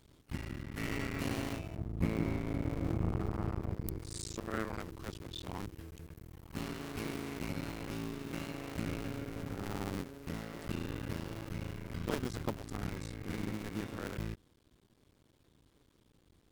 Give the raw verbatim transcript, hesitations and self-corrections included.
Sorry, I don't have a Christmas song. Um, played this a couple times. Maybe you've heard it.